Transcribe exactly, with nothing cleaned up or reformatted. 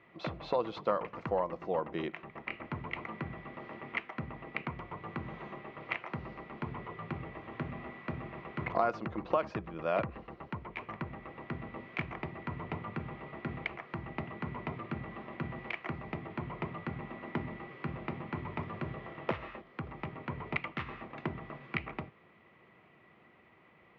So, so I'll just start with the four on the floor beat. I'll add some complexity to that.